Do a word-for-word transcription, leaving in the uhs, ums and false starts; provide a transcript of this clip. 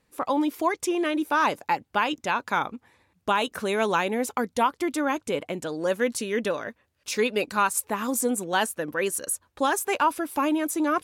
for only fourteen ninety-five at Byte dot com. Byte Clear aligners are doctor-directed and delivered to your door. Treatment costs thousands less than braces. Plus, they offer financing options